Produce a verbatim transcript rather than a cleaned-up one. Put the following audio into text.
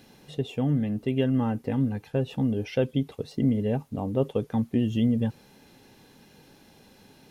Ces associations mènent également à terme la création de chapitres similaires dans d'autres campus universitaires.